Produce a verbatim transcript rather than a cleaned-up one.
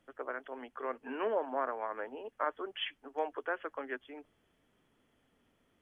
că varianta Omicron nu omoară oamenii, atunci vom putea să conviețuim